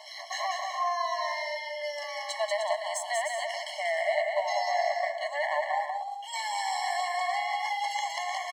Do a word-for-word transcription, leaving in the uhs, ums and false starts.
To a Vietnamese snack like a carrot or a regular apple.